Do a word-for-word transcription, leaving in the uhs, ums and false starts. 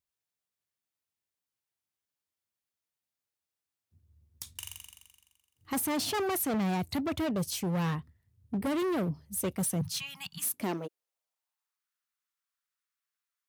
Hasashen masana ya tabbatar da cewa garin yau zai kasance na iska mai